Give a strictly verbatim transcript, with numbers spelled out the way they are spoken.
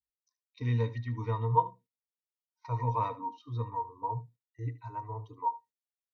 Quel est l'avis du Gouvernement ? Favorable au sous-amendement et à l'amendement.